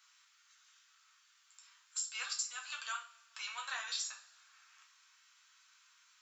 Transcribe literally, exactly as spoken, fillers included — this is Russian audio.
сбер в тебя влюблен ты ему нравишься